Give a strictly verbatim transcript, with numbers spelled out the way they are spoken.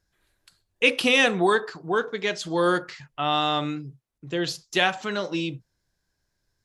It can work, work begets work. Um, there's definitely